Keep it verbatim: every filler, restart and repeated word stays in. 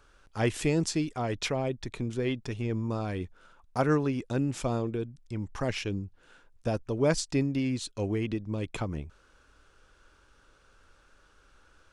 I fancy I tried to convey to him my utterly unfounded impression that the West Indies awaited my coming.